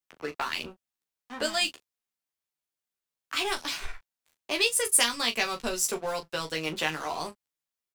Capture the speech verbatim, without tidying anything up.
perfectly fine. But, like, I don't... It makes it sound like I'm opposed to world building in general.